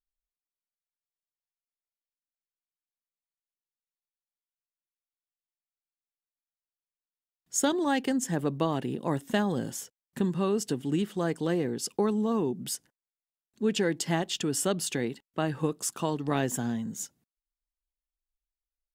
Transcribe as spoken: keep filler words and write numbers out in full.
Some lichens have a body or thallus composed of leaf-like layers or lobes, which are attached to a substrate by hooks called rhizines.